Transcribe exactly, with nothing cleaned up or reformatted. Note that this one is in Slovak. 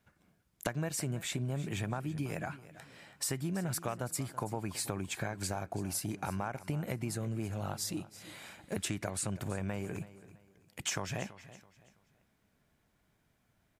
Takmer si nevšimnem, že ma vydiera. Sedíme na skladacích kovových stoličkách v zákulisí a Martin Edison vyhlási: Čítal som tvoje maily. Čože?